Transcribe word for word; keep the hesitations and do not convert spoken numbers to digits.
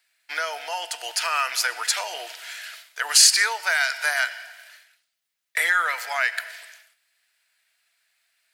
No, multiple times they were told, there was still that that air of like,